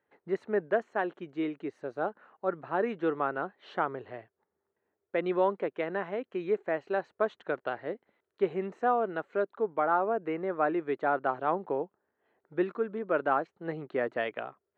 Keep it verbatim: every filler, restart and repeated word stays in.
जिसमें दस साल की जेल की सज़ा और भारी जुर्माना शामिल है। पेनी वोंग का कहना है कि ये फैसला स्पष्ट करता है कि हिंसा और नफरत को बढ़ावा देने वाली विचारधाराओं को बिल्कुल भी बर्दाश्त नहीं किया जाएगा।